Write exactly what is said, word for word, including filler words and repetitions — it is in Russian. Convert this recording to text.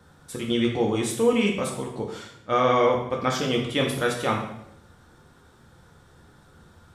средневековой истории, поскольку э, по отношению к тем страстям,